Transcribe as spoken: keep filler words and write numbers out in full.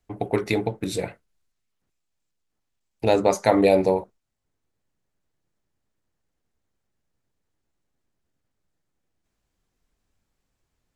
un poco el tiempo, pues ya las vas cambiando.